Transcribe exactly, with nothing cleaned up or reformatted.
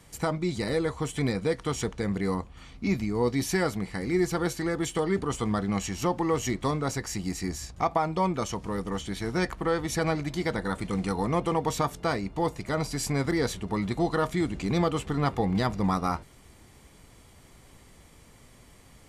θα μπει για έλεγχο στην ΕΔΕΚ το Σεπτέμβριο. Ήδη ο Οδυσσέας Μιχαηλίδης απέστειλε επιστολή προς τον Μαρινό Σιζόπουλο ζητώντας εξηγήσεις. Απαντώντας, ο πρόεδρος της ΕΔΕΚ προέβησε αναλυτική καταγραφή των γεγονότων όπως αυτά υπόθηκαν στη συνεδρίαση του πολιτικού γραφείου του κινήματος πριν από μια εβδομάδα.